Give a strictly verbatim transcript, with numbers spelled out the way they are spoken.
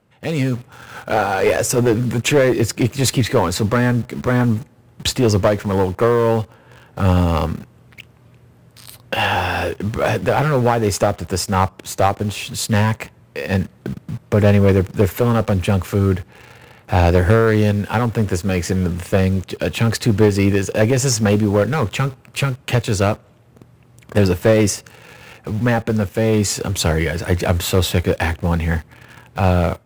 Anywho, uh, yeah, so the, the tra- it's, it just keeps going. So Bran, Bran steals a bike from a little girl. Um, uh, I don't know why they stopped at the stop, stop and sh- snack. And But anyway, they're, they're filling up on junk food. Uh, they're hurrying. I don't think this makes it into the thing. Uh, Chunk's too busy. This, I guess this may be where... No, Chunk Chunk catches up. There's a face. A map in the face. I'm sorry, guys. I, I'm so sick of Act One here. Uh,